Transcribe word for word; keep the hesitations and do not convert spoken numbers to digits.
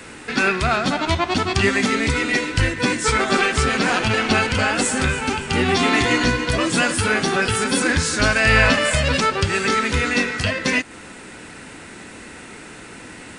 Gele, gele, gele, petițioare, cera de mătasă. Gele, gele, gele, roza străbă, țâțășoarea iasă. Gele, gele, gele,